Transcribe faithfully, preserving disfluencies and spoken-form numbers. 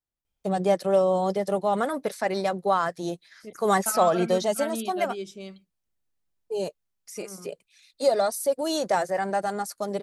Se va dietro, dietro qua, ma non per fare gli agguati, Per come al stava solito, proprio cioè si svanita, nascondeva. dici? Sì, sì, Mm. sì. Io l'ho seguita, si era andata a nascondere